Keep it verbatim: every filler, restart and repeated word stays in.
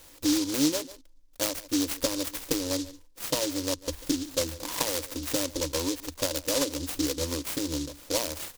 Do you mean it? Asked the astonished Phelan, sizing up the feat as the highest example of aristocratic elegance he had ever seen in the flesh.